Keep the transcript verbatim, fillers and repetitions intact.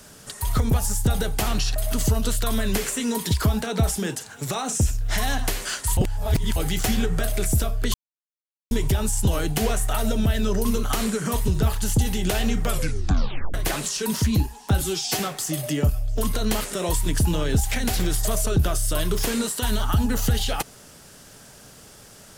Komm, was ist da der Punch? Du frontest da mein Mixing und ich konter das mit. Was? Hä? Oh, wie viele Battles tapp ich mir ganz neu? Du hast alle meine Runden angehört und dachtest dir die Line über ganz schön viel. Also schnapp sie dir und dann mach daraus nichts Neues. Kein Twist, was soll das sein? Du findest deine Angriffsfläche